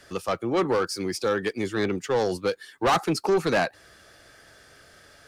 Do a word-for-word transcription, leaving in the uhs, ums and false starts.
the fucking woodworks, and we started getting these random trolls. But Rokfin's cool for that.